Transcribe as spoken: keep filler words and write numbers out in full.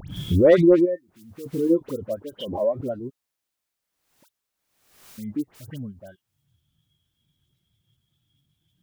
वेगवेगळ्या लिपींचो प्रयोग करपाच्या स्वभावाक लागून सायंटिस्ट असे म्हणतात.